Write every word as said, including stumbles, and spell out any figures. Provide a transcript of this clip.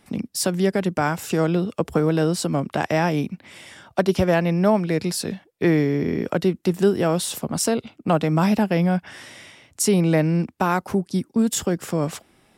så virker det bare fjollet at prøve at lade, som om der er en. Og det kan være en enorm lettelse, øh, og det, det ved jeg også for mig selv, når det er mig, der ringer til en eller anden, bare kunne give udtryk for